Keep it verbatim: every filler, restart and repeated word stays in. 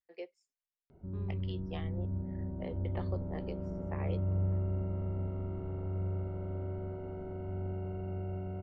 nuggets أكيد يعني آآ بتاخد nuggets ساعات.